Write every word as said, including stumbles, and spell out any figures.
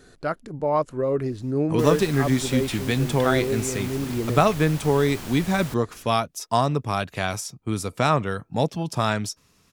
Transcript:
Doctor Barth wrote his numerous I would love to introduce you to Vintory and Safely. About Vintory, we've had Brooke Flotz on the podcast, who is a founder multiple times.